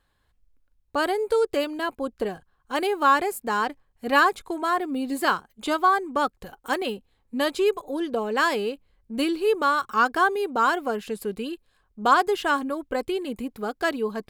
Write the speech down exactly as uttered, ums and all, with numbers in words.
પરંતુ તેમના પુત્ર અને વારસદાર રાજકુમાર મિર્ઝા જવાન બખ્ત અને નજીબ ઉલ દૌલાએ દિલ્હીમાં આગામી બાર વર્ષ સુધી બાદશાહનું પ્રતિનિધિત્વ કર્યું હતું.